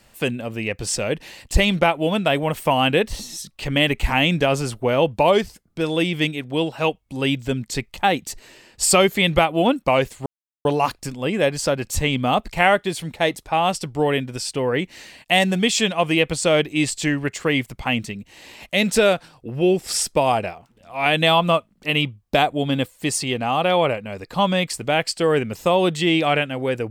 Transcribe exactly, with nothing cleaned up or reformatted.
of the episode. Team Batwoman, they want to find it. Commander Kane does as well, both believing it will help lead them to Kate. Sophie and Batwoman, both reluctantly, they decide to team up. Characters from Kate's past are brought into the story, and the mission of the episode is to retrieve the painting. Enter Wolf Spider. I now, I'm not any Batwoman aficionado. I don't know the comics, the backstory, the mythology. I don't know where the